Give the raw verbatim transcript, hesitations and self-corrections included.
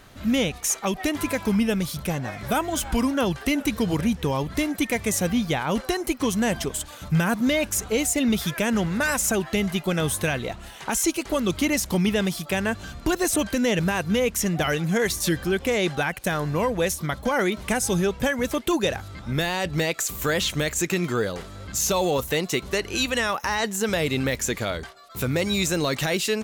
Mex, auténtica comida mexicana. Vamos por un auténtico burrito, auténtica quesadilla, auténticos nachos. Mad Mex es el mexicano más auténtico en Australia. Así que cuando quieres comida mexicana, puedes obtener Mad Mex en Darlinghurst, Circular Quay, Blacktown, Norwest, Macquarie, Castle Hill, Penrith o Tuggerah. Mad Mex Fresh Mexican Grill. So authentic that even our ads are made in Mexico. For menus and location,